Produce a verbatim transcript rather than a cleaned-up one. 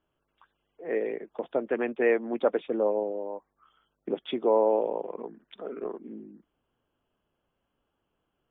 eh, constantemente, muchas veces los, los chicos